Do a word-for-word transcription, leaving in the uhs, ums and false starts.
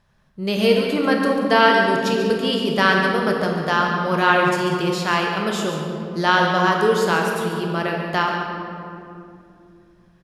ꯅꯦꯍꯔꯨꯒꯤ ꯃꯇꯨꯡꯗ ꯂꯨꯆꯤꯡꯕꯒꯤ ꯍꯤꯗꯥꯟꯅꯕ ꯃꯇꯝꯗ ꯃꯣꯔꯥꯔꯖꯤ ꯗꯦꯁꯥꯏ ꯑꯃꯁꯨꯡ ꯂꯥꯜ ꯕꯍꯥꯗꯨꯔ ꯁꯥꯁꯇ꯭ꯔꯤꯒꯤ ꯃꯔꯛꯇ